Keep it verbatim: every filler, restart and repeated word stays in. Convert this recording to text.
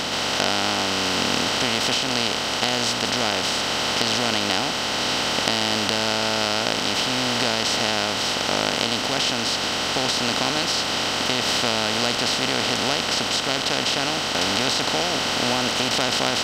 um, pretty efficiently as the drive is running now. And uh, if you guys have uh, any questions, post in the comments. If uh, you like this video, hit like, subscribe to our channel, uh, give us a call, one eight five five